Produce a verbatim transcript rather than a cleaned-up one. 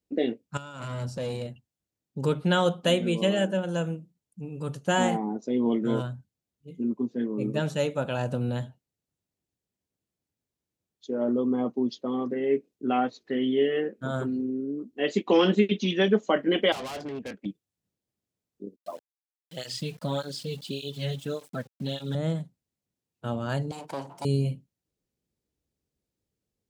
Then. हाँ हाँ सही है। घुटना उतना ही पीछे जाता है, मतलब घुटता है। हाँ सही बोल रहे हो, हाँ, बिल्कुल सही बोल रहे हो। एकदम सही पकड़ा है तुमने। चलो मैं पूछता हूँ अब, एक लास्ट है ये। हाँ, अपन, ऐसी कौन सी चीज है जो फटने पे आवाज नहीं करती? ये बताओ। ऐसी कौन सी चीज है जो फटने में आवाज नहीं करती?